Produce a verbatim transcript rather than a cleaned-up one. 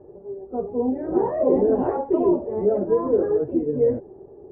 So boom, you're right. Yeah, yeah,